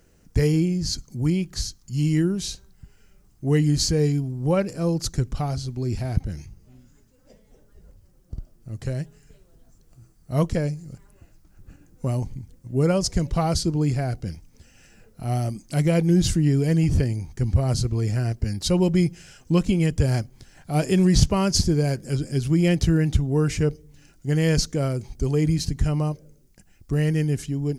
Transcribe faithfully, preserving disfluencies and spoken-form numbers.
days, weeks, years, where you say, what else could possibly happen? Okay? Okay. Well, what else can possibly happen? Um, I got news for you. Anything can possibly happen. So we'll be looking at that. Uh, in response to that, as, as we enter into worship, I'm going to ask uh, the ladies to come up. Brandon, if you would